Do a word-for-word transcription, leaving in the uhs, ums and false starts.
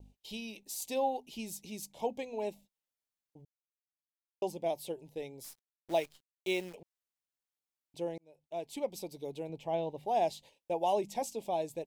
he still, he's he's coping with feels about certain things, like in during the uh, two episodes ago during the trial of the Flash, that while he testifies that